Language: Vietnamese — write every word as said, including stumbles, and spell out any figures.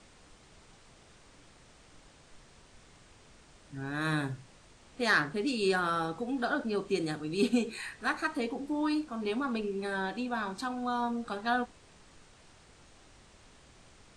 À, thế à, thế thì ờ, cũng đỡ được nhiều tiền nhỉ, bởi vì rác hát thế cũng vui. Còn nếu mà mình ờ, đi vào trong ờ, có karaoke